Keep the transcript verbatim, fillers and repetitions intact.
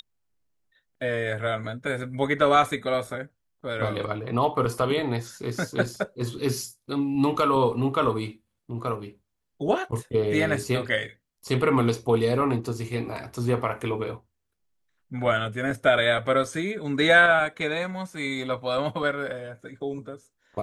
Eh, realmente es un poquito básico, lo sé, Vale, pero vale. No, pero está bien, es, es, es, es, es- nunca lo, nunca lo vi, nunca lo vi. ¿what? Porque Tienes, ok. sie- siempre me lo spoilearon, entonces dije, nah, entonces ya para qué lo veo. Bueno, tienes tarea, pero sí, un día quedemos y lo podemos ver eh, así juntos.